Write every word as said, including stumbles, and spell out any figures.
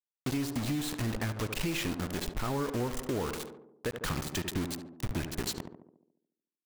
It is the use and application of this power or force that constitutes hypnotism.